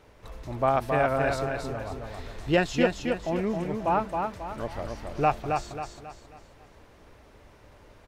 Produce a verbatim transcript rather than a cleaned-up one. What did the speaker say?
On va faire euh, cette couleur. Bien sûr, bien sûr on n'ouvre pas la face.